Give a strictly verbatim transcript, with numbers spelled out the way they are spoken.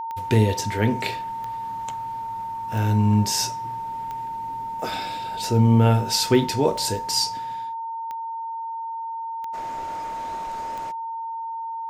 beer to drink and some uh, sweet whatsits.